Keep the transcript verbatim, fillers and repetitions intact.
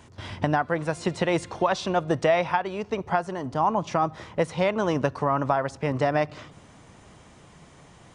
And that brings us to today's question of the day. How do you think President Donald Trump is handling the coronavirus pandemic?